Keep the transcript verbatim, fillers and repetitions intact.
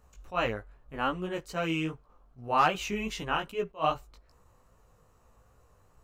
player, and I'm going to tell you why shooting should not get buffed